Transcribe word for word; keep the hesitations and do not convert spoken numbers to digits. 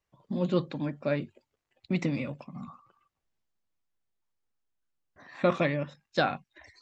もうちょっともう一回見てみようかな。わかります。じゃあ、